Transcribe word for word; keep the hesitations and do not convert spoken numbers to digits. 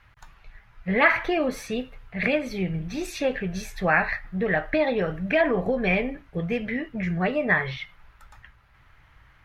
L'archéosite résume dix siècles d'histoire de la période gallo-romaine au début du Moyen Âge.